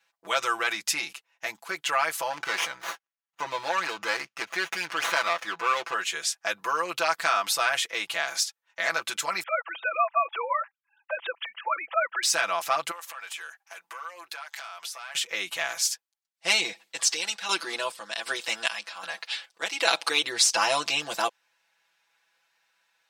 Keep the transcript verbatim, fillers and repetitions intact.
weather-ready teak, and quick-dry foam cushion. For Memorial Day, get fifteen percent off your Burrow purchase at burrow.com slash ACAST and up to twenty-five percent off outdoor. That's up to twenty-five percent off outdoor furniture at burrow.com slash ACAST. Hey, it's Danny Pellegrino from Everything Iconic. Ready to upgrade your style game without